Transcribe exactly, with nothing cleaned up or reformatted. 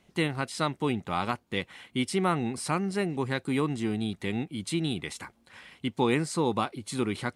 てんはちさん ポイント上がって いちまんさんぜんごひゃくよんじゅうにてんいちに でした。一方円相場いちドルひゃく